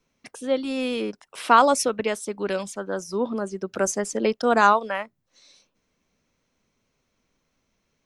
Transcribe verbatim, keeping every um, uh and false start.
Ele fala sobre a segurança das urnas e do processo eleitoral, né.